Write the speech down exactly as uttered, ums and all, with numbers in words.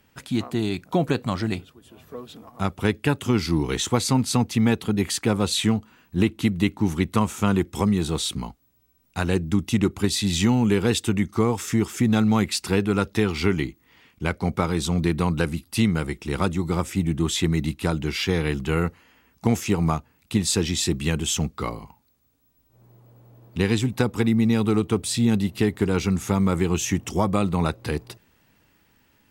qui était complètement gelé. Après quatre jours et soixante centimètres d'excavation, l'équipe découvrit enfin les premiers ossements. À l'aide d'outils de précision, les restes du corps furent finalement extraits de la terre gelée. La comparaison des dents de la victime avec les radiographies du dossier médical de Cher Elder confirma qu'il s'agissait bien de son corps. Les résultats préliminaires de l'autopsie indiquaient que la jeune femme avait reçu trois balles dans la tête